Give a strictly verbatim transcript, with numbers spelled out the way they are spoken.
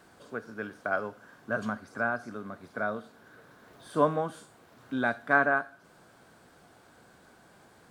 jueces del Estado, las magistradas y los magistrados, somos la cara